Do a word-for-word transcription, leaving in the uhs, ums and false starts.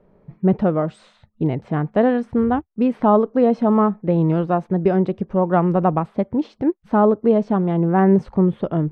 Metaverse yine trendler arasında. Bir sağlıklı yaşama değiniyoruz. Aslında bir önceki programda da bahsetmiştim. Sağlıklı yaşam yani wellness konusu ön